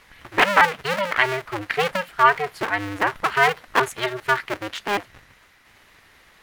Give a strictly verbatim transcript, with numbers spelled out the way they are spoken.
Wenn Ihnen eine konkrete Frage zu einem Sachverhalt aus Ihrem Fachgebiet stellt.